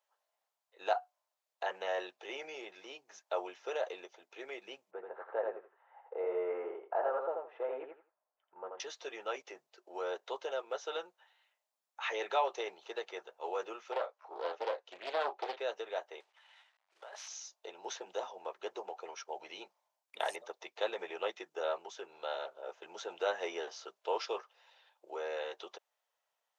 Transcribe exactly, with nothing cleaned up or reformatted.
لا انا البريمير ليجز او الفرق اللي في البريمير ليج بتختلف. إيه انا مثلا شايف مانشستر يونايتد وتوتنهام مثلا هيرجعوا تاني كده كده، هو دول فرق فرق كبيره وكده كده هترجع تاني، بس الموسم ده هم بجد هم كانوش موجودين. يعني انت بتتكلم اليونايتد ده موسم في الموسم ده هي ستاشر وتوتنهام